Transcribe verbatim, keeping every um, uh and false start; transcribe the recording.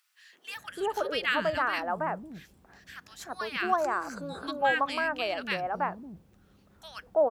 เรียกคนอื่นเข้าไปด่าแล้วแบบหาตัวช่วยอ่ะคืองงมากๆเลยอ่ะแกแล้วแบบโกรธ